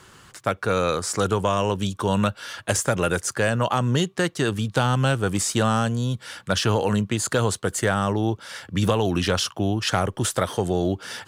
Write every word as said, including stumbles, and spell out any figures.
tak sledoval výkon Ester Ledecké. No a my teď vítáme ve vysílání našeho olympijského speciálu bývalou lyžařku Šárku Strachovou.